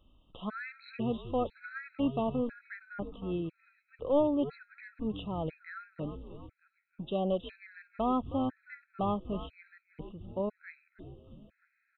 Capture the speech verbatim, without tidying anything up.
Charlie had fought many battles with tea, and all the children from Charlie went. Janet, Martha, Martha, Missus Orr.